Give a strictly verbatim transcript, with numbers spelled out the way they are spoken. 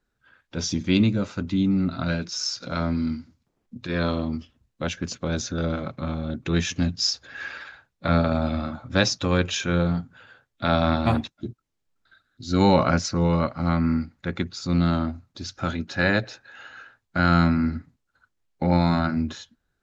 dass sie weniger verdienen als ähm, der beispielsweise äh, Durchschnitts äh, Westdeutsche. Äh, Ah, so, also ähm, da gibt es so eine Disparität. Ähm, und